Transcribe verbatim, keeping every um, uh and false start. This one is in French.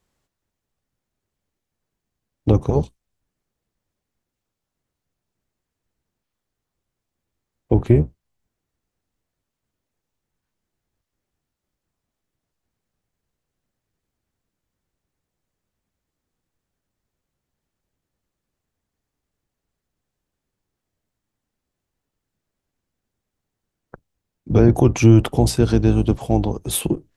D'accord. Ok. Bah écoute, je te conseillerais déjà de prendre.